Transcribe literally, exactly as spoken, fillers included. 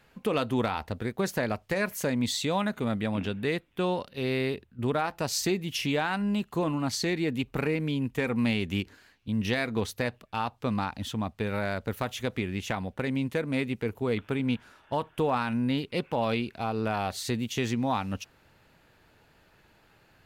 La durata, perché questa è la terza emissione, come abbiamo già detto, e durata sedici anni con una serie di premi intermedi, in gergo step up, ma insomma per, per farci capire, diciamo premi intermedi, per cui ai primi otto anni e poi al sedicesimo anno.